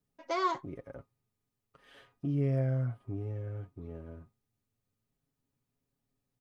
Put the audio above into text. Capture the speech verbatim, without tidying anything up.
that. Yeah. Yeah, yeah, yeah.